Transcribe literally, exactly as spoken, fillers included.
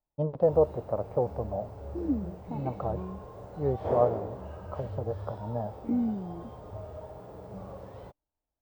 任天堂って言ったら京都のうん、そうなんかですね。由緒ある会社ですからね。うん。